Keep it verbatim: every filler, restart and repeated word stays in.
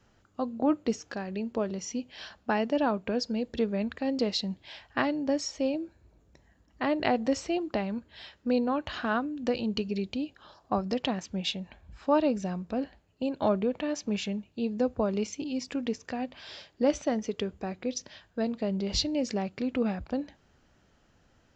A good discarding policy by the routers may prevent congestion and the same and at the same time may not harm the integrity of the transmission. For example, in audio transmission, if the policy is to discard less sensitive packets when congestion is likely to happen,